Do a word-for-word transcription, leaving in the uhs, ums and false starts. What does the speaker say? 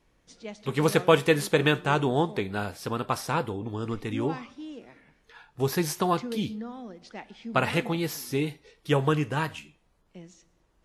Porque você pode ter experimentado ontem, na semana passada ou no ano anterior. Vocês estão aqui para reconhecer que a humanidade